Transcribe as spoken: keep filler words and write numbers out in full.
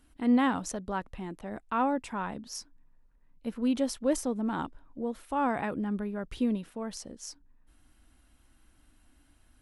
"And now," said Black Panther, "our tribes, if we just whistle them up, will far outnumber your puny forces."